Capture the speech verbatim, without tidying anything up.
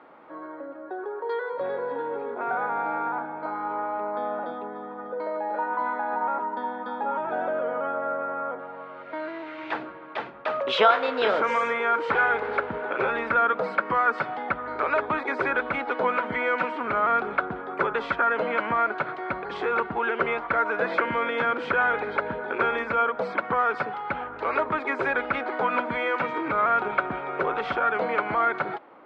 Johnny News. Chamam-lhe abstratos, analisar o que se passa. Não dá para esquecer a quinta quando viemos do nada. Vou deixar a minha marca, deixar o pulho a minha casa. Deixa-me alinhar os chagas, analisar o que se passa. Não dá para esquecer a quinta quando viemos do nada. Vou deixar a minha marca.